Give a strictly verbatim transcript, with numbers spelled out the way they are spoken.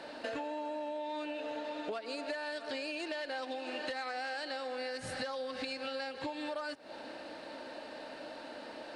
وإذا قيل لهم تعالوا يستغفر لكم رسول